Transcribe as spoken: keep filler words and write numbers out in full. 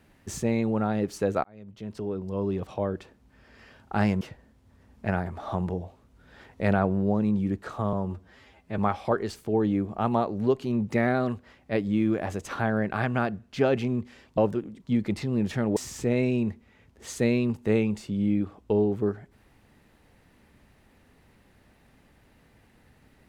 The saying when I have says, I am gentle and lowly of heart, I am, and I am humble, and I'm wanting you to come, and my heart is for you. I'm not looking down at you as a tyrant. I'm not judging although you continually to turn away, saying the same thing to you over